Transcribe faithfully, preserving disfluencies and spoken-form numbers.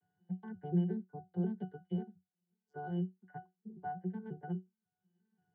Básicamente